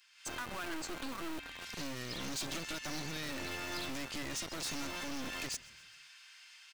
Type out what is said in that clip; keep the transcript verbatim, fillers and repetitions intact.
agua en su turno. Eh, nosotros tratamos de, de que esa persona con que